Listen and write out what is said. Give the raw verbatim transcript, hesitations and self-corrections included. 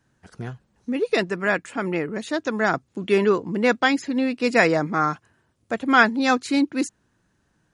ခင်ဗျာအမေရိကန်သမ္မတ Trump နဲ့ရုရှားသမ္မတ Putin တို့မနေ့ပိုင်းဆွေးနွေးခဲ့ကြရမှာပထမနှစ်ယောက်ချင်းတွေ့